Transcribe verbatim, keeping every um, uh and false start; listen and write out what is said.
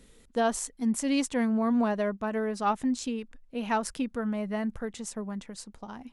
Thus, in cities during warm weather, butter is often cheap. A housekeeper may then purchase her winter supply.